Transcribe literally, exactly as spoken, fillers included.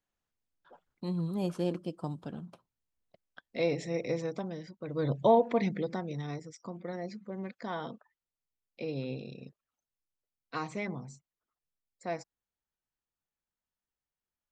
Ujú, ese es el que compro. Ese, ese también es súper bueno. O, por ejemplo, también a veces compro en el supermercado eh, acemas, ¿sabes?